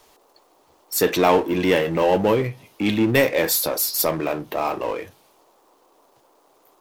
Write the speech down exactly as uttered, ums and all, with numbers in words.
Sed laŭ iliaj nomoj ili ne estas samlandanoj.